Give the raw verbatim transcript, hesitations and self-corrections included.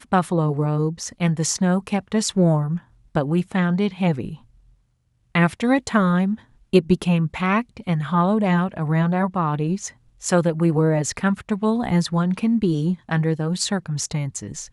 buffalo robes, and the snow kept us warm, but we found it heavy. After a time, it became packed and hollowed out around our bodies so that we were as comfortable as one can be under those circumstances.